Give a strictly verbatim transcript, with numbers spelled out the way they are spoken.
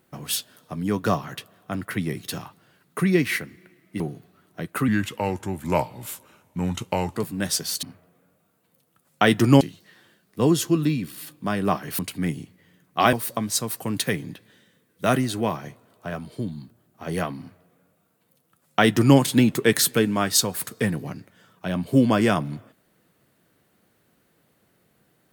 I'm your God and creator. Creation is you. I create out of love, not out of necessity. I do not see those who live my life unto me. I am self-contained. That is why I am whom I am. I do not need to explain myself to anyone. I am whom I am.